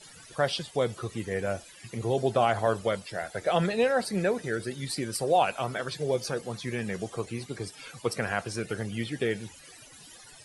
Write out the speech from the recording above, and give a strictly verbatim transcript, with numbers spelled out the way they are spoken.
precious web cookie data, and global diehard web traffic. Um, an interesting note here is that you see this a lot. Um, every single website wants you to enable cookies because what's going to happen is that they're going to use your data